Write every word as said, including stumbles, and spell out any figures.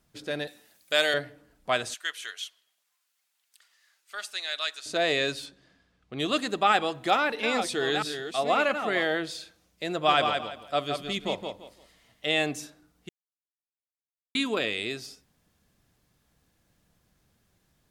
understand it better by the scriptures. First thing I'd like to say is, when you look at the Bible, God answers a lot of prayers in the Bible of his people. And he ways